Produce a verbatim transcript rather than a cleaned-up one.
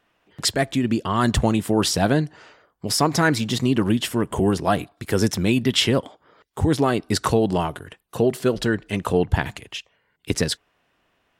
expect you to be on twenty-four seven? Well, sometimes you just need to reach for a Coors Light because it's made to chill. Coors Light is cold lagered, cold filtered, and cold packaged. It's as